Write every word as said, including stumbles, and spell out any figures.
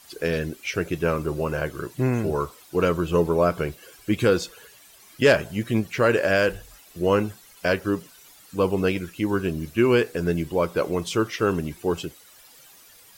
and shrink it down to one ad group mm. for whatever's overlapping. Because, yeah, you can try to add one ad group level negative keyword and you do it, and then you block that one search term and you force it